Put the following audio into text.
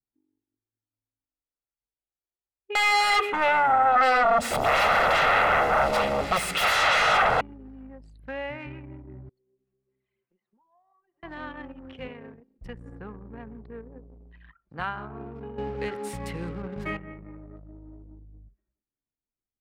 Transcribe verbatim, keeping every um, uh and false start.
To surrender, now it's too late.